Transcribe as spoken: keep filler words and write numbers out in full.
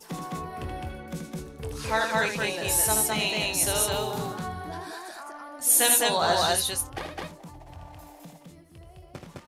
heartbreaking that something so simple as just